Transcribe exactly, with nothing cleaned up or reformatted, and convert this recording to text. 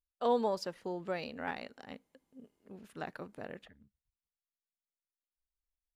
almost a full brain, right? Like, with lack of better term.